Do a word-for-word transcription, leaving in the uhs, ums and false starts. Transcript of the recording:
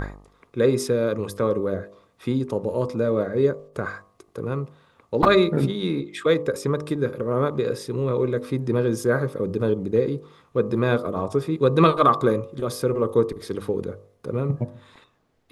ليس المستوى الواعي، في طبقات لا واعية تحت. تمام. والله حلو. في شوية تقسيمات كده العلماء بيقسموها، يقول لك في الدماغ الزاحف أو الدماغ البدائي، والدماغ العاطفي، والدماغ العقلاني اللي هو السيربرال كورتكس اللي فوق ده. تمام.